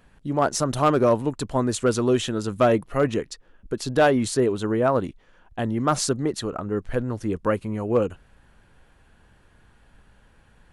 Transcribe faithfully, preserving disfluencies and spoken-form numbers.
You might some time ago have looked upon this resolution as a vague project, but today you see it was a reality, and you must submit to it under a penalty of breaking your word.